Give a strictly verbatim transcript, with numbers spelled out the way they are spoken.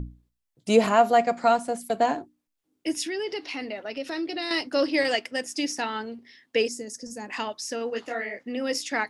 Do you have like a process for that? It's really dependent. Like if I'm gonna go here, like let's do song basis because that helps. So with our newest track,